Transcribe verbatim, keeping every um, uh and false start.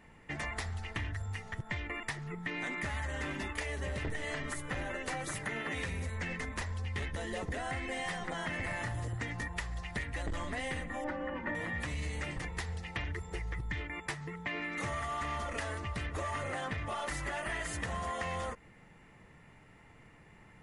Encara em queda temps per descobrir tot allò que m'he amagat i que no m'he volgut dir. Corren, corren pels carrers, corren.